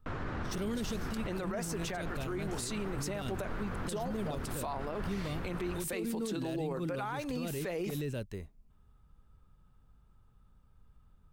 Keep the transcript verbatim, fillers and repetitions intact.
In the rest of chapter three, we'll see an example that we don't want to follow in being faithful to the Lord. But I need faith